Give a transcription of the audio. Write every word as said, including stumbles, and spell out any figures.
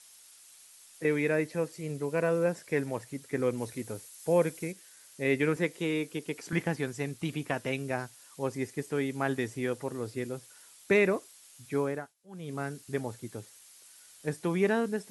Te hubiera dicho sin lugar a dudas que, el mosquito, que los mosquitos, porque eh, yo no sé qué, qué, qué explicación científica tenga o si es que estoy maldecido por los cielos, pero yo era un imán de mosquitos. Estuviera donde